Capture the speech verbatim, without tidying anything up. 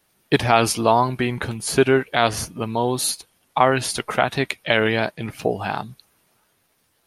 It has long been considered as the most aristocratic area in Fulham.